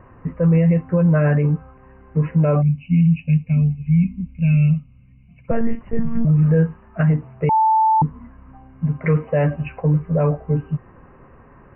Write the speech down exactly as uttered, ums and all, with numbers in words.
vocês também a retornarem. No final do dia a gente vai estar ao vivo para esclarecer dúvidas a respeito do processo de como se dá o curso